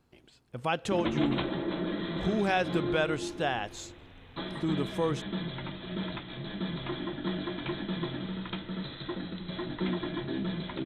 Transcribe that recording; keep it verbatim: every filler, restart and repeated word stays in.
If I told you who has the better stats through the first...